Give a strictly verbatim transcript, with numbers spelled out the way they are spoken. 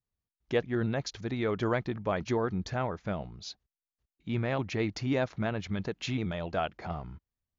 Get your next video directed by Jordan Tower Films. Email j t f management at gmail dot com.